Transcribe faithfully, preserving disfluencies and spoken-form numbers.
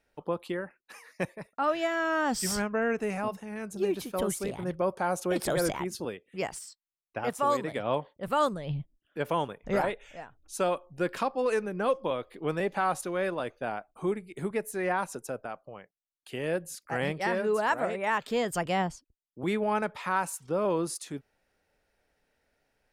book here? Oh yes. Do you remember they held hands and You're they just fell so asleep sad. and they both passed away it's together so peacefully? Yes. That's if the only. way to go. If only. If only, yeah, right? Yeah. So the couple in the Notebook, when they passed away like that, who do, who gets the assets at that point? Kids, grandkids, yeah, whoever, right? yeah, kids, I guess. We want to pass those to